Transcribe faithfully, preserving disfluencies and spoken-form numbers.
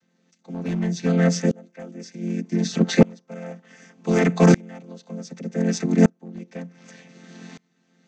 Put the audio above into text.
Como bien mencionas, el alcalde sí dio instrucciones para poder coordinarnos con la Secretaría de Seguridad Pública